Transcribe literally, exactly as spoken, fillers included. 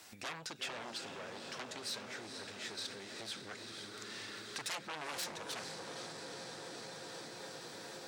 began to change the way twentieth century British history is written. To take one recent example,